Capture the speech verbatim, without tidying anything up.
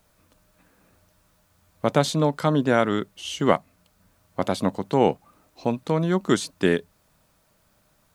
私の神である主は私のことを本当によく知って